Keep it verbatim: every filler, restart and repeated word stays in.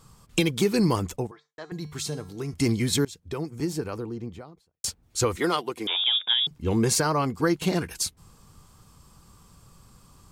In a given month, over seventy percent of LinkedIn users don't visit other leading job sites. So if you're not looking, you'll miss out on great candidates